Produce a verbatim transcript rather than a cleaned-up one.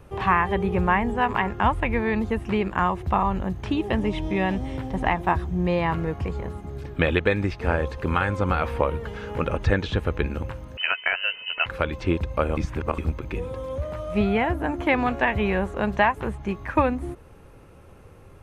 Paare, die gemeinsam ein außergewöhnliches Leben aufbauen und tief in sich spüren, dass einfach mehr möglich ist. Mehr Lebendigkeit, gemeinsamer Erfolg und authentische Verbindung. Qualität eurer nächsten Beziehung beginnt. Wir sind Kim und Darius und das ist die Kunst